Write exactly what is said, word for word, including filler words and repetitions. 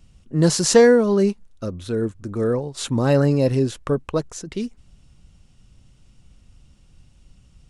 "Necessarily," observed the girl, smiling at his perplexity.